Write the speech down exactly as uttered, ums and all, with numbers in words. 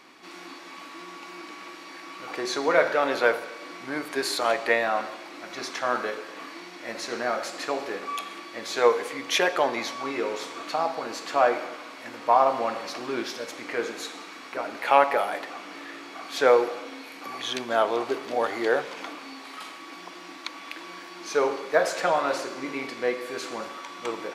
Okay, so what I've done is I've moved this side down. I've just turned it, and so now it's tilted. And so if you check on these wheels, the top one is tight and the bottom one is loose. That's because it's gotten cockeyed. So let me zoom out a little bit more here. So that's telling us that we need to make this one a little bit